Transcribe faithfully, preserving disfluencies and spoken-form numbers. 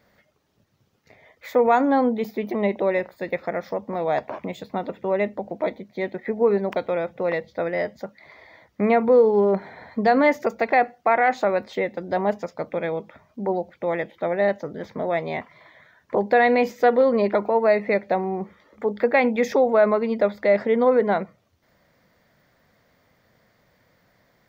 Что ванна, он действительно и туалет, кстати, хорошо отмывает. Мне сейчас надо в туалет покупать идти эту фиговину, которая в туалет вставляется. У меня был Доместос, такая параша вообще, этот Доместос, который вот блок в туалет вставляется для смывания. Полтора месяца был, никакого эффекта. Вот какая-нибудь дешевая магнитовская хреновина.